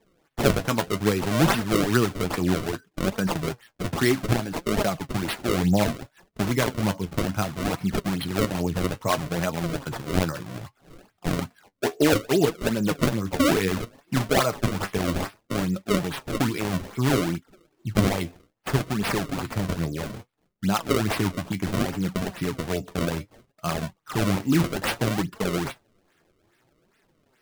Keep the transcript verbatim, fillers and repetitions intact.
have to come up with ways, and this is really, really critical with the sense of, of create employment space opportunities for the moment. But we got to come up with some kind of working communities that don't always have the problems they have on the defensive line right now. Um, or, or, and then the number two is you've got to finish things on levels two and three by taking the safety's attention away. Not letting the safety keep his making it the field the whole play, um, creating at least extended plays